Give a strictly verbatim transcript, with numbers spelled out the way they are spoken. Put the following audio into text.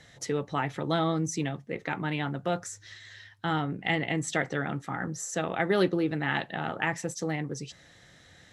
to apply for loans, you know, if they've got money on the books, um, and, and start their own farms. So I really believe in that. Uh, access to land was a